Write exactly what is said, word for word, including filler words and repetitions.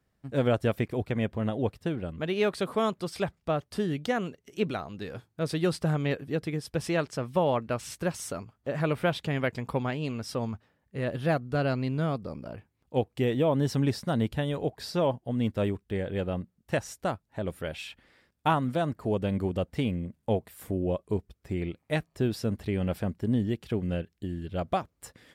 Mm. Över att jag fick åka med på den här åkturen. Men det är också skönt att släppa tygen ibland ju. Alltså just det här med, jag tycker speciellt så här vardagsstressen. HelloFresh kan ju verkligen komma in som eh, räddaren i nöden där. Och eh, ja, ni som lyssnar, ni kan ju också, om ni inte har gjort det redan, testa HelloFresh. Använd koden goda ting och få upp till ettusen trehundrafemtionio kronor i rabatt.